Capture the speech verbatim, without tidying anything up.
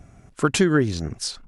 For two reasons.